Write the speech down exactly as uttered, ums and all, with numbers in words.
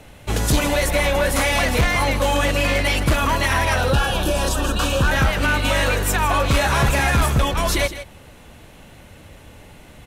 twenty West game was happening. I'm going in, they coming out. I got a lot of cash with a big mouth. Oh yeah, I got a stupid chick.